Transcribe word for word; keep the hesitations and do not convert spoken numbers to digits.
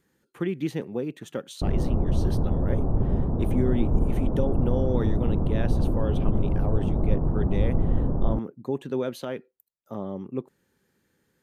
pretty decent way to start sizing your system, right? If you're if you don't know or you're going to guess as far as how many hours you get per day, um, go to the website, um, look